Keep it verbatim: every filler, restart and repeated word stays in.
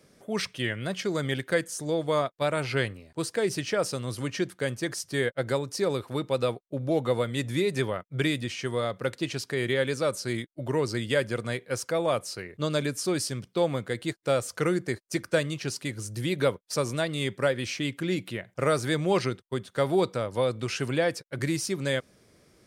верхушке начало мелькать слово «поражение». Пускай сейчас оно звучит в контексте оголтелых выпадов убогого Медведева, бредящего практической реализацией угрозы ядерной эскалации, но налицо симптомы каких-то скрытых тектонических сдвигов в сознании правящей клики. Разве может хоть кого-то воодушевлять агрессивное